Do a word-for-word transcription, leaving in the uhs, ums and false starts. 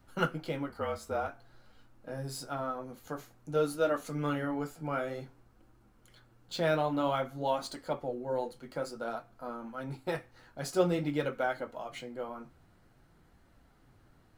and I came across that. As um, for f- those that are familiar with my channel know, I've lost a couple worlds because of that. Um, I need, I still need to get a backup option going.